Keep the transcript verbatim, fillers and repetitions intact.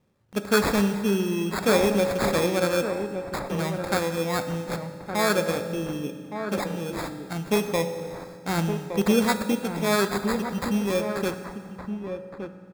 the person who strayed, let's just say, whatever, you know, however wanting part of it, the person who is unfaithful, um, they do have to be prepared to continue to